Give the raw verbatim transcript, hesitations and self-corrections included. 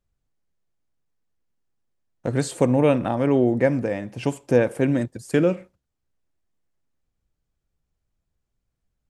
كريستوفر نولان اعماله جامده، يعني انت شفت فيلم انترستيلر؟